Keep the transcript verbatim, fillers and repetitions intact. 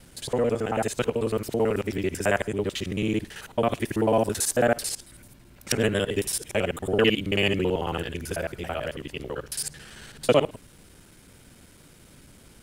Those forward will be exactly what you need. Walk you through all the steps, and then uh, it's got a great manual on it and exactly how everything works. So